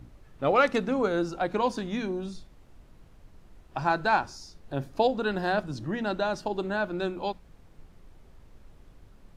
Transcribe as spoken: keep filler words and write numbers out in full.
Now what I could do is, I could also use a hadas and fold it in half, this green hadas, fold it in half, and then all